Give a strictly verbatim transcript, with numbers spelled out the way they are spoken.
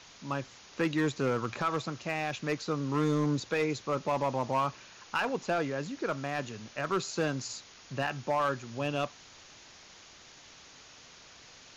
my figures to recover some cash, make some room, space, but blah, blah, blah, blah. I will tell you, as you can imagine, ever since that barge went up